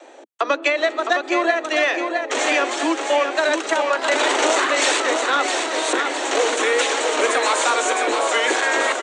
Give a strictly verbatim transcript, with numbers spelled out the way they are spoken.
हम अकेले पता क्यों रहते हैं? कि हम झूठ बोलकर अच्छा बनने की सोच नहीं रखते।